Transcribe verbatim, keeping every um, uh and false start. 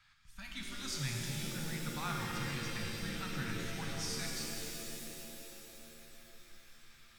Thank you for listening to You Can Read the Bible. Today is day three hundred forty-six.